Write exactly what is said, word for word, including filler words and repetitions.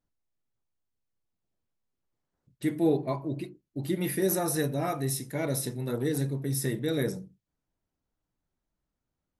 Tipo, a- o que, o que me fez azedar desse cara a segunda vez é que eu pensei, beleza.